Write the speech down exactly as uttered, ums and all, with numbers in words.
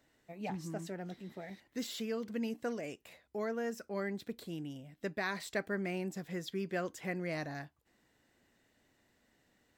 Yes, mm-hmm. That's what I'm looking for. The shield beneath the lake, Orla's orange bikini, the bashed up remains of his rebuilt Henrietta.